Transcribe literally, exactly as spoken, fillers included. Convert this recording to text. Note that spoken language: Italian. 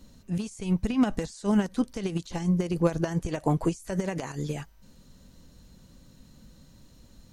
Visse in prima persona tutte le vicende riguardanti la conquista della Gallia.